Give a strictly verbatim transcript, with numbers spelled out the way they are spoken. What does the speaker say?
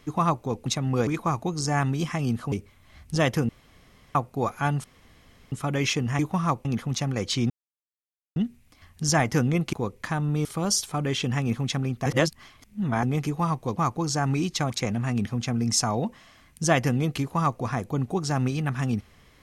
khoa học của hai không một không, Quỹ khoa học quốc gia Mỹ hai nghìn không trăm mười, giải thưởng học của An Foundation hay khoa học hai nghìn không trăm lẻ chín, giải thưởng nghiên cứu của Camille First Foundation hai nghìn không trăm lẻ tám, mà nghiên cứu khoa học của khoa học quốc gia Mỹ cho trẻ năm hai nghìn không trăm lẻ sáu, giải thưởng nghiên cứu khoa học của Hải quân quốc gia Mỹ năm hai nghìn